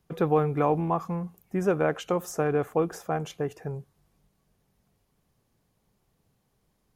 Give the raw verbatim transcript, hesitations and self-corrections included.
Leute wollen glauben machen, dieser Werkstoff sei der Volksfeind schlechthin.